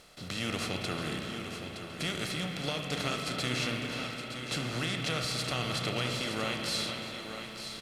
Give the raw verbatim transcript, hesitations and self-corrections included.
beautiful to read. If you, if you love the Constitution, to read Justice Thomas the way he writes,